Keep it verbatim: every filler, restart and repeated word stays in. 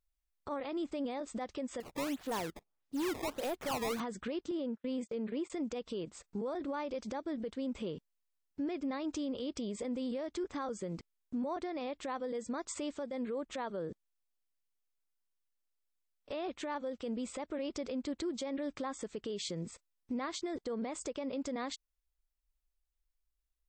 or anything else that can sustain flight. Use of air travel has greatly increased in recent decades. Worldwide it doubled between the mid nineteen eighties and the year two thousand. Modern air travel is much safer than road travel. Air travel can be separated into two general classifications: national, domestic and international.